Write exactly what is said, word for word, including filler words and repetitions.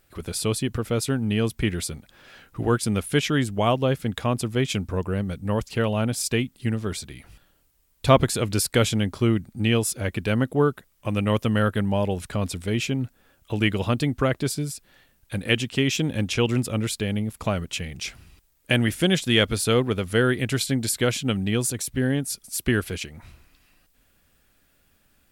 with Associate Professor Niels Peterson, who works in the Fisheries, Wildlife, and Conservation Program at North Carolina State University. Topics of discussion include Niels' academic work on the North American model of conservation, illegal hunting practices, and education and children's understanding of climate change. And we finished the episode with a very interesting discussion of Niels' experience spearfishing.